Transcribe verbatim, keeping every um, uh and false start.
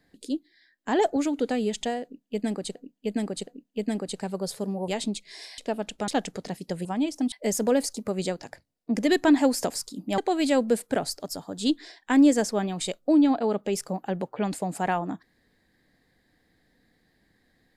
Ale użył tutaj jeszcze jednego, jednego, jednego ciekawego sformułowania. Wyjaśnić. Ciekawa, czy pan czy potrafi to wyjaśnić. Jestem... Sobolewski powiedział tak. Gdyby pan Chełstowski miał, powiedziałby wprost, o co chodzi, a nie zasłaniał się Unią Europejską albo klątwą faraona.